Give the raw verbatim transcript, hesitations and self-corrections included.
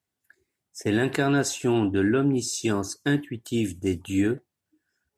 C'est l'incarnation de l'omniscience intuitive des dieux,